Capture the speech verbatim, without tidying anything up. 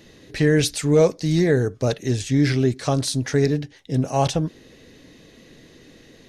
It appears throughout the year but is usually concentrated in autumn.